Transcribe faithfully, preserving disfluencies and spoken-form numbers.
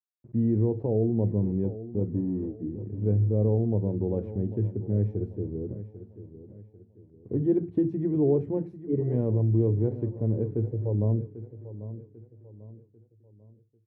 bir rota olmadan ya da bir rehber olmadan dolaşmayı, keşfetmeyi aşırı seviyorum. Ö gelip keçi gibi dolaşmak istiyorum ya ben bu yaz gerçekten Efes'i falan.